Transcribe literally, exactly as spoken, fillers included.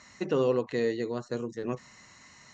y todo lo que llegó a hacer Rusia, ¿no?